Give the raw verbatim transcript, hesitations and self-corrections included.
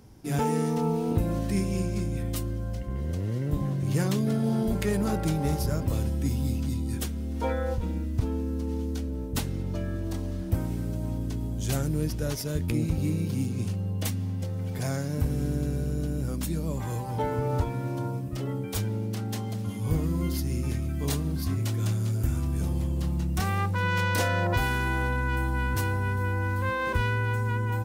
En ti, y aunque no atines a partir, ya no estás aquí, cambio. Oh sí, oh sí, cambio.